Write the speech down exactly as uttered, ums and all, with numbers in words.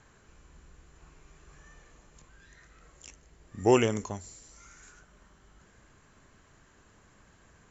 боленко